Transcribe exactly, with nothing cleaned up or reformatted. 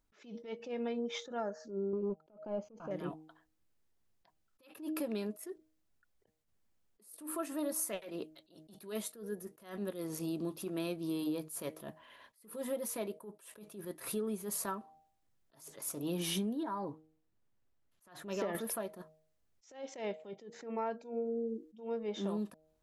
O feedback é meio misturado no que toca a essa ah, série. Não. Tecnicamente, se tu fores ver a série, e, e tu és toda de câmaras e multimédia e etcétera, se tu fores ver a série com a perspectiva de realização, a, a série é genial. Sabes como é que certo. ela foi feita? Sei, sei, foi tudo filmado de uma vez só. Num